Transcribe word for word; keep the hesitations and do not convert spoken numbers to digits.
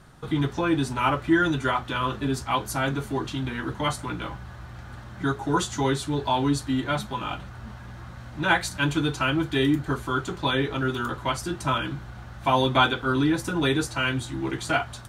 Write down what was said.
Looking to play does not appear in the drop-down. It is outside the fourteen day request window. Your course choice will always be Esplanade. Next, enter the time of day you'd prefer to play under the requested time, followed by the earliest and latest times you would accept.